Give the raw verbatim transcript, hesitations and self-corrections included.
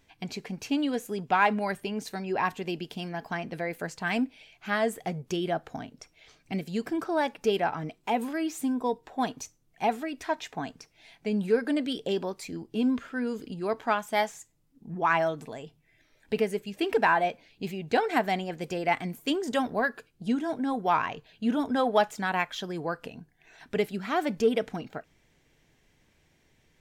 and to continuously buy more things from you after they became the client the very first time has a data point. And if you can collect data on every single point, every touch point, then you're going to be able to improve your process wildly. Because if you think about it, if you don't have any of the data and things don't work, you don't know why. You don't know what's not actually working. But if you have a data point for